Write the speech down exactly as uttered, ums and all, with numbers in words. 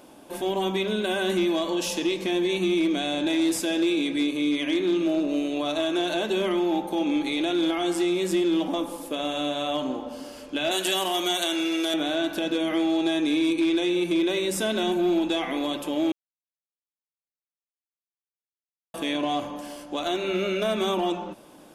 أكفر بالله وأشرك به ما ليس لي به علم وأنا أدعوكم إلى العزيز الغفار لا جرم أن ما تدعونني إليه ليس له دعوة وأن مرد